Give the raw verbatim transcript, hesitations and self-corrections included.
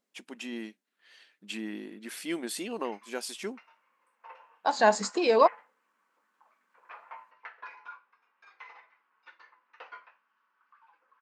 tipo de, de, de filme, assim, ou não? Você já assistiu? Nossa, já assisti, eu